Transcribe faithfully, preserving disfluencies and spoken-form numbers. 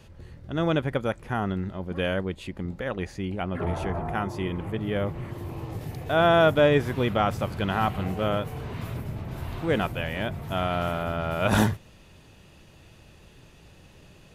And then when I pick up that cannon over there, which you can barely see, I'm not really sure if you can see it in the video, uh, basically bad stuff's gonna happen, but we're not there yet. Uh...